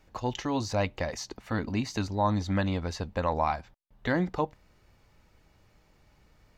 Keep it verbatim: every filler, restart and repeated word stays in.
cultural zeitgeist for at least as long as many of us have been alive. During Pope